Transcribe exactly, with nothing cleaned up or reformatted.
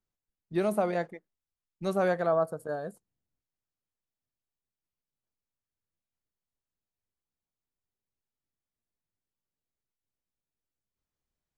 Yo no sabía que, no sabía que la base sea eso.